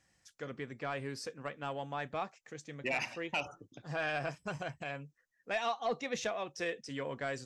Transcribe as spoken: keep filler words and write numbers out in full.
It's got to be the guy who's sitting right now on my back, Christian McCaffrey. Yeah. uh, um, like I'll, I'll give a shout out to, to your guys